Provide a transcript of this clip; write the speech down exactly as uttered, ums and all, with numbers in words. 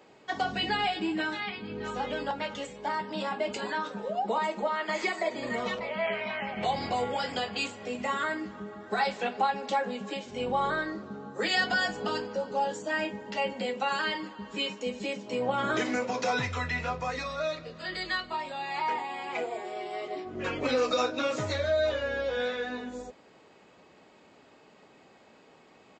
Up in already now, so do not make it start me, I beg you now. Boy, go on, you ready now. Bumbo one, not this the done. Rifle pan carry fifty-one. Real bus back to call side, blend the van, fifty fifty-one. Give me put a liquor din up on your head. Liquor din up on your head. We don't got no scares.